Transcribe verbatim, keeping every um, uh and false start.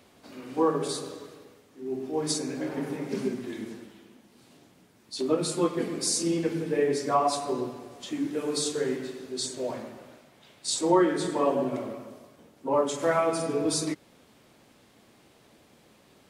And worse, it will poison everything that we do. So let us look at the scene of today's gospel to illustrate this point. The story is well known. Large crowds have been listening.